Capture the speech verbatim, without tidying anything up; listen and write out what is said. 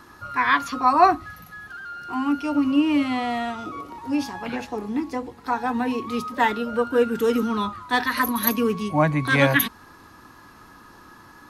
काट छपाओ अँ क्यों कोई नहीं वही सापा लिया छोड़ू ना जब काका हमारी रिश्तेदारी को कोई बिटो दी होना काका हाथ में हाथ दी हुई थी